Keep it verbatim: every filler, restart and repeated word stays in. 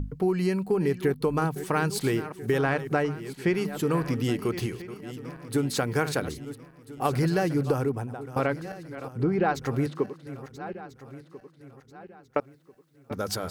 नेपोलियनको नेतृत्वमा फ्रान्सले बेलायतलाई फेरि चुनौती दिएको थियो, जुन सङ्घर्षले अघिल्ला युद्धहरूभन्दा फरक दुई राष्ट्रबीचको पर्दछ।